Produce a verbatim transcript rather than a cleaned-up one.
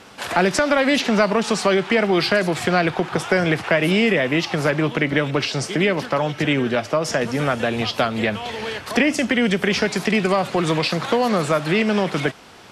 Александр Овечкин забросил свою первую шайбу в финале Кубка Стэнли в карьере. Овечкин забил при игре в большинстве во втором периоде. Остался один на дальней штанге. В третьем периоде при счете три-два в пользу Вашингтона за две минуты до